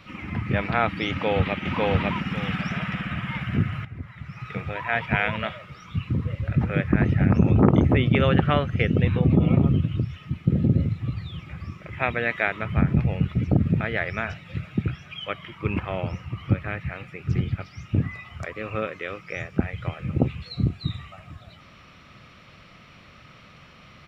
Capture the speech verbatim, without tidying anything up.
ยามาฮ่าฟรีโกครับโกครับโกครับอยู่อำเภอท่าช้างเนาะอำเภอท่าช้างอีกสี่กิโลจะเข้าเขตในตัวเมืองแล้วครับภาพบรรยากาศมาฝากครับผมพระใหญ่มากวัดพิกุลทองอำเภอท่าช้างสิงห์สีครับไปเที่ยวเถอะเดี๋ยวแก่ตายก่อน